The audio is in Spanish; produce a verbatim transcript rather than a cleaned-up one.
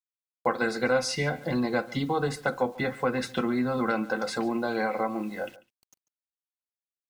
Por desgracia, el negativo de esta copia fue destruido durante la Segunda Guerra Mundial.